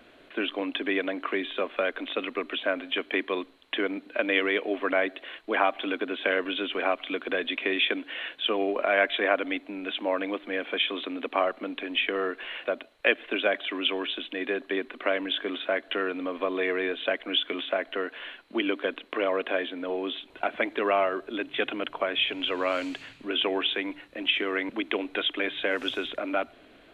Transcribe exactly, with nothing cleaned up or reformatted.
there's going to be an increase of a considerable percentage of people to an, an area overnight. We have to look at the services, we have to look at education. So I actually had a meeting this morning with my officials in the department to ensure that if there's extra resources needed, be it the primary school sector, in the Moville area, secondary school sector, we look at prioritising those. I think there are legitimate questions around resourcing, ensuring we don't displace services, and that